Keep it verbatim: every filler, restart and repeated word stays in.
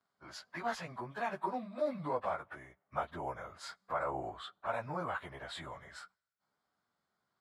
te vas a encontrar con un mundo aparte. McDonald's, para vos, para nuevas generaciones.